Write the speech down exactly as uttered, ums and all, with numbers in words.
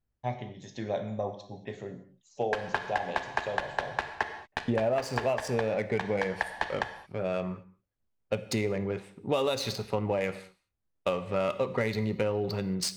how can you just do like multiple different forms of damage with so much fun? Yeah, that's a, that's a, a good way of of, um, of dealing with. Well, that's just a fun way of of uh, upgrading your build and